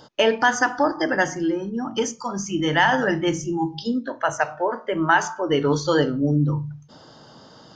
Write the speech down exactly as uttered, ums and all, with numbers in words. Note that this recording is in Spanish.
El pasaporte brasileño es considerado el decimoquinto pasaporte más poderoso del mundo.